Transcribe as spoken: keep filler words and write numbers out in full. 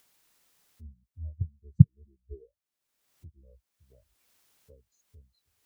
In having this little boy, he loved to watch Bud Spencer.